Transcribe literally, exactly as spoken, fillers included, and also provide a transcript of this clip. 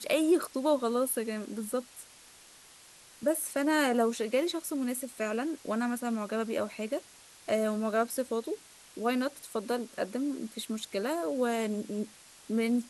مش اي خطوبة وخلاص يا جماعة، بالظبط. بس فانا لو ش- جالي شخص مناسب فعلا وانا مثلا معجبة بيه او حاجة، آه ومعجبة بصفاته، واي نوت، اتفضل اتقدم، مفيش مشكلة. و من